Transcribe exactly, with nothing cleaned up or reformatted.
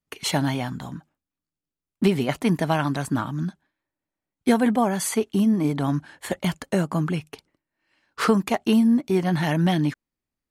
känna igen dem. Vi vet inte varandras namn. Jag vill bara se in i dem för ett ögonblick. Sjunka in i den här människan.